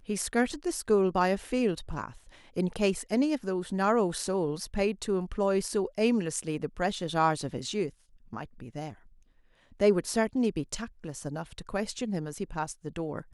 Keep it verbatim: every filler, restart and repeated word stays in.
He skirted the school by a field path, in case any of those narrow souls paid to employ so aimlessly the precious hours of his youth might be there. They would certainly be tactless enough to question him as he passed the door,